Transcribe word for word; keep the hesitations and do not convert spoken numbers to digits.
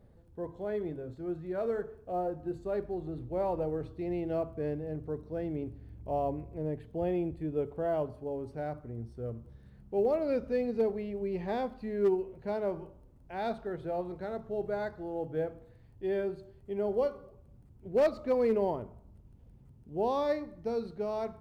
proclaiming this. There was the other uh, disciples as well that were standing up and, and proclaiming um, and explaining to the crowds what was happening. So, but one of the things that we, we have to kind of ask ourselves and kind of pull back a little bit is, you know, what what's going on? Why does God